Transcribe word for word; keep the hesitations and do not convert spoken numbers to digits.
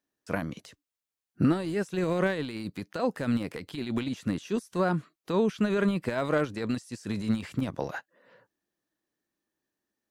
срамить. Но если О'Райли и питал ко мне какие-либо личные чувства, то уж наверняка враждебности среди них не было.